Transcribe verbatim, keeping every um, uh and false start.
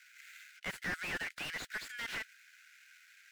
Is every other Danish person that had